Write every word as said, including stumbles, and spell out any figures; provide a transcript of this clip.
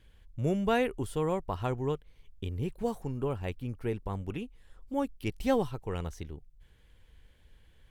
মুম্বাইৰ ওচৰৰ পাহাৰবোৰত এনেকুৱা সুন্দৰ হাইকিং ট্ৰেইল পাম বুলি মই কেতিয়াও আশা কৰা নাছিলোঁ।